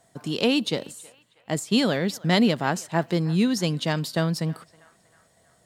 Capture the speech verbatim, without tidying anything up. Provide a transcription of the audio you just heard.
the ages. As healers, many of us have been using gemstones and